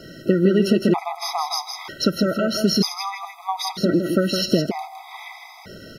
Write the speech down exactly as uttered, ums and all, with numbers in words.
They're really taking it. So for us, this is really the most important first step.